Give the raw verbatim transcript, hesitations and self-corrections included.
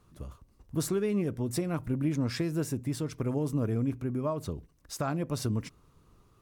V Sloveniji je po ocenah približno šestdeset tisoč prevozno revnih prebivalcev. Stanje pa se močno